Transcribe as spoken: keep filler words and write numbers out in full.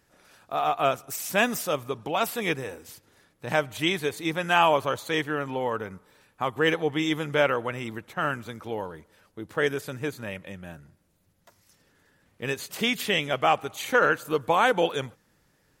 a, a sense of the blessing it is to have Jesus even now as our Savior and Lord, and how great it will be even better when he returns in glory. We pray this in his name, amen. In its teaching about the church, the Bible